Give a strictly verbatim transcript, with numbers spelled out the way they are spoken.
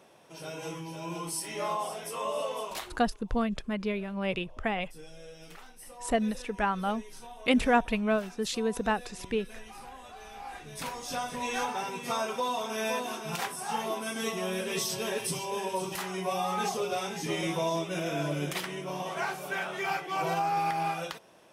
Discuss the point, my dear young lady, pray, said Mister Brownlow, interrupting Rose as she was about to speak.